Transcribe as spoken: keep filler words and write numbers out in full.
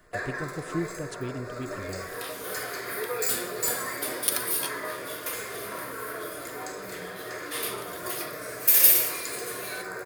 Think of the fruit that's waiting to be prepared.